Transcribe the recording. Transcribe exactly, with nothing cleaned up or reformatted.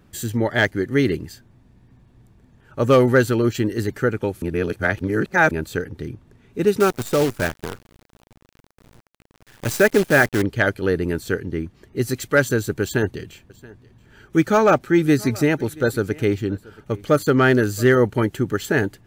produces more accurate readings. Although resolution is a critical thing in daily practice, having uncertainty, it is not the sole factor. A second factor in calculating uncertainty is expressed as a percentage. Recall our previous example specification of plus or minus zero point two percent